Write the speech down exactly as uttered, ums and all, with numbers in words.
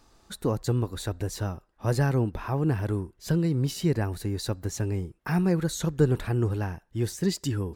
कस्तो अचम्मको शब्द छ। हजारौं भावनाहरू सँगै मिसिएर आउँछ यो शब्दसँगै। आमा एउटा शब्द नठान्नुहोला, यो सृष्टि हो।